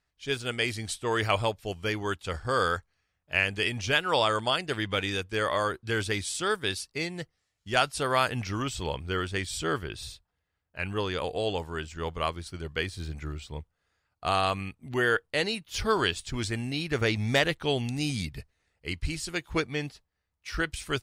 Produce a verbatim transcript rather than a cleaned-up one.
She has an amazing story how helpful they were to her. And in general, I remind everybody that there are there's a service in Yad Sarah in Jerusalem. There is a service, and really all over Israel, but obviously their base is in Jerusalem, um, where any tourist who is in need of a medical need, a piece of equipment, trips for